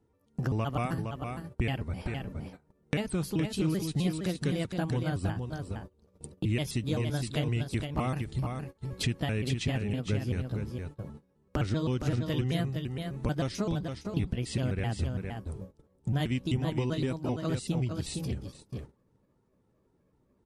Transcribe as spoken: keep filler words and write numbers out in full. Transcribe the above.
Глава, глава первая. первая. Это случилось несколько лет тому назад. Я сидел на скамейке в парке, читая вечернюю газету. Пожилой джентльмен подошел и присел рядом. На вид ему было лет около семидесяти.